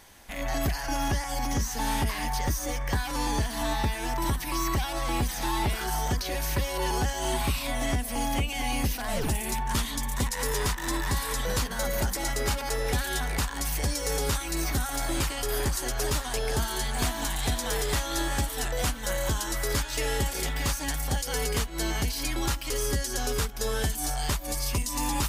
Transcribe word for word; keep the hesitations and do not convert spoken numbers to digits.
She want kisses over blunts.